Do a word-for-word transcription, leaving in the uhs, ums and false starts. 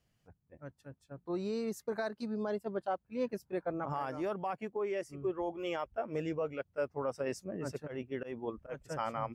सकते हैं। अच्छा अच्छा, तो ये इस प्रकार की बीमारी से बचाव के लिए स्प्रे करना पड़ेगा? हाँ जी, और बाकी कोई ऐसी कोई रोग नहीं आता, मिलीबग लगता है थोड़ा सा इसमें, जैसे अच्छा। खड़ी कीड़ा ही बोलता है अच्छा, किसान आम